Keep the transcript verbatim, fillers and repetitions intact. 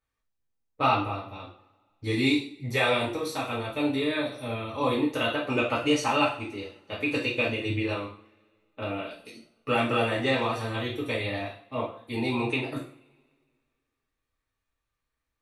Paham, paham, paham. Jadi jangan tuh seakan-akan dia, eh, oh ini ternyata pendapat dia salah gitu ya. Tapi ketika dia dibilang eh, pelan-pelan aja nggak usah lari itu kayak, oh ini mungkin